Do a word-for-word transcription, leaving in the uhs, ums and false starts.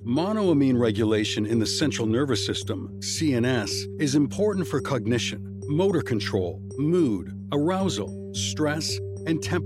Monoamine regulation in the central nervous system, C N S, is important for cognition, motor control, mood, arousal, stress, and temperature.